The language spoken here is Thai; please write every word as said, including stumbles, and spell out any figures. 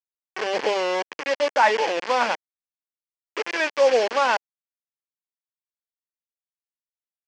โอ้โหไม่เข้าใจผมอ่ะไม่เป็นตัวผมอ่ะ